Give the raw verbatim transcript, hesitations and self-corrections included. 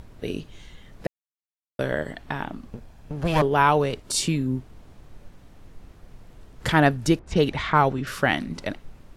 that um, we allow it to kind of dictate how we friend. And